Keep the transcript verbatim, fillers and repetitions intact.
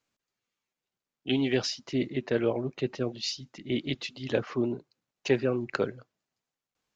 L'université est alors locataire du site et étudie la faune cavernicole.